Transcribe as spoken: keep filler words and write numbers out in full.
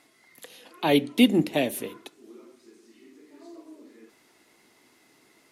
I didn't have it.